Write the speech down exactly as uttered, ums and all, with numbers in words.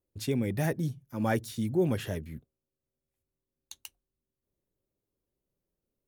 ce mai daɗi a maki goma sha biyu.